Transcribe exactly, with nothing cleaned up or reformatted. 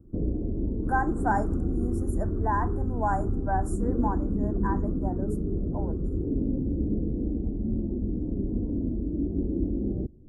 Gunfight uses a black and white raster monitor and a yellow screen overlay.